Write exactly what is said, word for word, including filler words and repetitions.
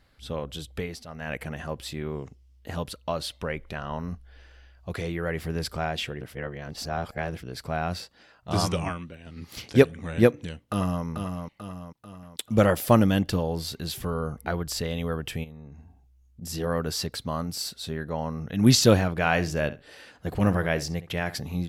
So just based on that, it kind of helps you, it helps us break down, okay, you're ready for this class, you're ready for either for this class. This um, is the armband thing, yep, right? Yep. Yeah. Um, um, um, um, but our fundamentals is for, I would say, anywhere between zero to six months. So you're going, and we still have guys that, like one of our guys, Nick Jackson, he